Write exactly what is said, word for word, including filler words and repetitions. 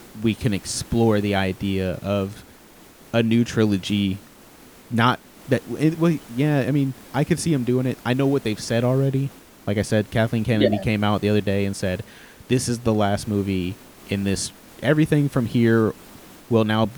we can explore the idea of a new trilogy. Not that it, well, yeah, I mean, I could see them doing it. I know what they've said already. Like I said, Kathleen Kennedy yeah. came out the other day and said, "This is the last movie in this. Everything from here will now